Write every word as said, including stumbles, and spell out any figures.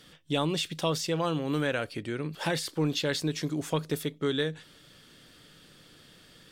Yanlış bir tavsiye var mı onu merak ediyorum. Her sporun içerisinde çünkü ufak tefek böyle